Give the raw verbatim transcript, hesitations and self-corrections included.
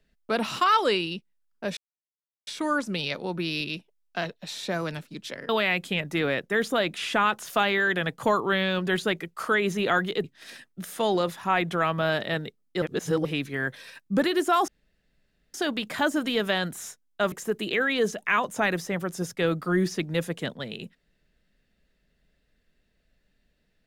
But Holly assures me it will be a, a show in the future. No way I can't do it. There's like shots fired in a courtroom. There's like a crazy argument full of high drama and ill behavior. But it is also because of the events of that the areas outside of San Francisco grew significantly.